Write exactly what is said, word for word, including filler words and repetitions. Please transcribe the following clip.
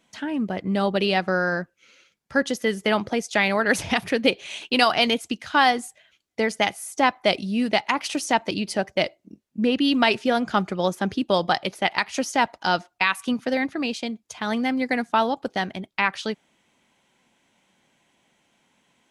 time, but nobody ever purchases. They don't place giant orders after they, you know, and it's because there's that step that you, that extra step that you took that maybe might feel uncomfortable to some people, but it's that extra step of asking for their information, telling them you're going to follow up with them, and actually